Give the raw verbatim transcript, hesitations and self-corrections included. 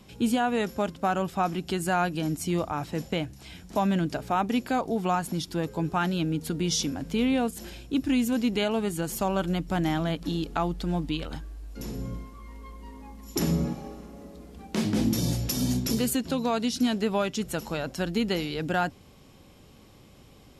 izjavio je portparol fabrike za agenciju A F P. Pomenuta fabrika u vlasništvu je kompanije Mitsubishi Materials i proizvodi delove za solarne panele i automobile. Desetogodišnja devojčica koja tvrdi da ju je brat